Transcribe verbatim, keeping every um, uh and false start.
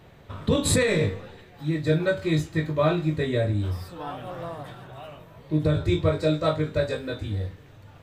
तुझसे ये जन्नत के इस्तिकबाल की तैयारी है। तू धरती पर चलता फिरता जन्नती है।